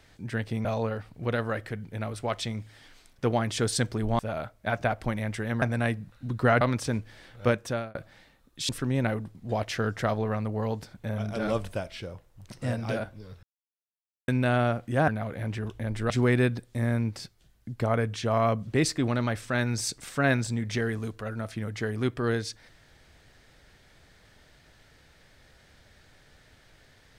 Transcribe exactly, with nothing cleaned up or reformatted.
drinking or whatever I could. And I was watching the wine show Simply Wine, uh, at that point, Andrea Imrie. And then I would grad Robinson, but uh, she, for me, and I would watch her travel around the world. And I, I uh, loved that show. And, I, uh, yeah. and uh, yeah, now Andrew, Andrew graduated and got a job. Basically, one of my friends' friends knew Jerry Looper. I don't know if you know who Jerry Looper is.